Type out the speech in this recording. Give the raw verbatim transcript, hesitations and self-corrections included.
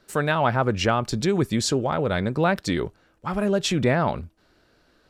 For now, I have a job to do with you, so why would I neglect you? Why would I let you down?